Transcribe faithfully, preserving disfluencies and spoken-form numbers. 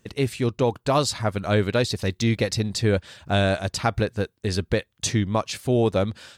if your dog does have an overdose, if they do get into a, a, a tablet that is a bit too much for them,